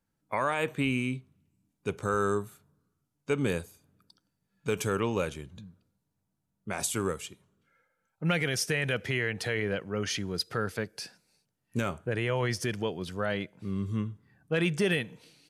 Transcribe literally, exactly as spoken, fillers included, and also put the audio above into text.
R I P the perv, the myth, the turtle legend, Master Roshi. I'm not going to stand up here and tell you that Roshi was perfect. No. That he always did what was right. Mm-hmm. That he didn't